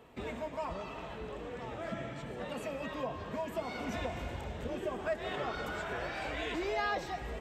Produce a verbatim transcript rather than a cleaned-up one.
Les grands bras. Attention, retour. Dos au centre, toujours. Dos au centre, reste là. I H